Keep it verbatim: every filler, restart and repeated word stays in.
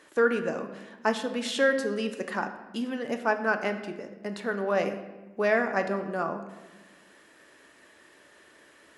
Thirty, though, I shall be sure to leave the cup, even if I've not emptied it, and turn away. Where, I don't know.